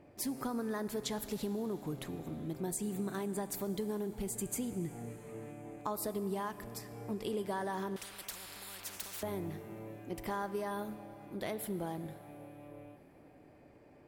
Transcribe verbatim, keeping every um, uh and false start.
Dazu kommen landwirtschaftliche Monokulturen mit massivem Einsatz von Düngern und Pestiziden. Außerdem Jagd und illegaler Handel mit Tropenholz und Trophäen, mit Kaviar und Elfenbein.